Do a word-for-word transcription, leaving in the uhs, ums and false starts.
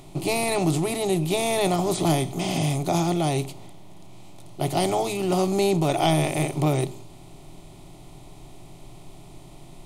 again and was reading it again, and I was like, man, God, like, like I know you love me, but I, but